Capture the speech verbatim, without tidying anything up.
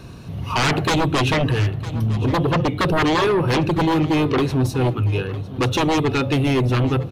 Heart के जो patient हैं उनको बहुत दिक्कत हो रही है, वो हेल्थ के लिए उनकी बड़ी समस्या बन गया है। बच्चे भी बताते हैं एग्जाम का